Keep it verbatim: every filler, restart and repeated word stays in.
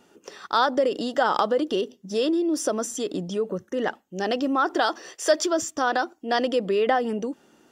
ಆದರೆ ಈಗ ಅವರಿಗೆ ಏನೇನು ಸಮಸ್ಯೆ ಇದೆಯೋ ಗೊತ್ತಿಲ್ಲ. ನನಗೆ ಮಾತ್ರ ಸಚಿವ ಸ್ಥಾನ ನನಗೆ ಬೇಡ ಎಂದು